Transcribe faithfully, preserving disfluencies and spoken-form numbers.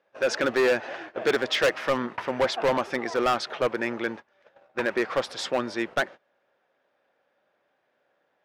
That's going to be a, a bit of a trek from, from West Brom, I think is the last club in England. Then it'll be across to Swansea, back